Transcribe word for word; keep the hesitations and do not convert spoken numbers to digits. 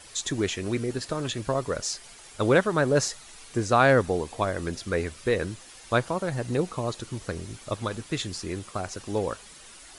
tuition, we made astonishing progress. And whatever my less desirable acquirements may have been, my father had no cause to complain of my deficiency in classic lore.